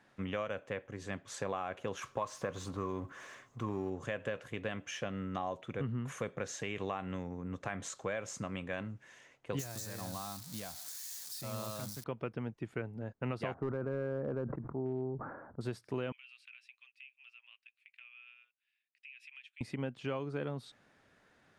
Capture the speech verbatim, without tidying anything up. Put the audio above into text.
melhor, até por exemplo, sei lá, aqueles posters do, do Red Dead Redemption na altura uhum. que foi para sair lá no, no Times Square, se não me engano, que eles yeah, puseram yeah, yeah. lá. Yeah. Sim, um alcance é completamente diferente, né? A nossa yeah. altura era, era tipo, não sei se te lembras ou se era assim contigo, mas a malta que ficava, que tinha assim mais conhecimento de jogos eram